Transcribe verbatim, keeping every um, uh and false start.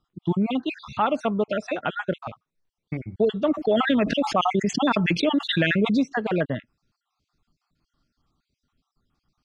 दुनिया की हर सभ्यता से अलग रहा, वो एकदम कोने में था। फारसी में आप देखिए लैंग्वेजेस तक अलग है,